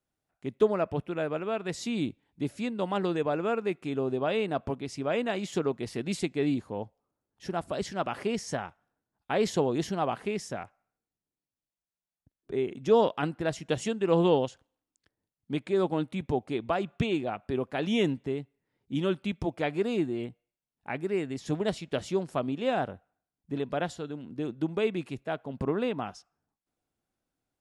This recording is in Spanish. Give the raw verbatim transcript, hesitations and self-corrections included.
que tomo la postura de Valverde, sí, defiendo más lo de Valverde que lo de Baena, porque si Baena hizo lo que se dice que dijo, es una, es una bajeza. A eso voy, es una bajeza. Eh, yo, ante la situación de los dos, me quedo con el tipo que va y pega, pero caliente, y no el tipo que agrede, agrede sobre una situación familiar del embarazo de un, de, de un baby que está con problemas.